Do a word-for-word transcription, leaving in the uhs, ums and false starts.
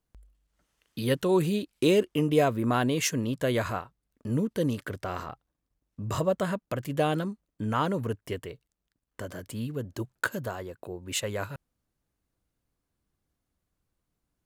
यतो हि एर् इण्डियाविमानेषु नीतयः नूतनीकृताः, भवतः प्रतिदानं नानुवृत्यते, तदतीव दुःखदायको विषयः।